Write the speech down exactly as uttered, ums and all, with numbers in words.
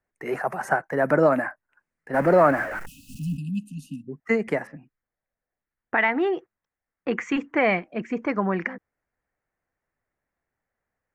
te deja pasar, te la perdona, te la perdona. ¿Ustedes qué hacen? Para mí existe, existe como el